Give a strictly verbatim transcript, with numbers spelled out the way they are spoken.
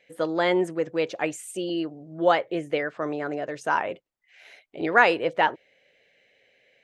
It's the lens with which I see what is there for me on the other side. And you're right, if that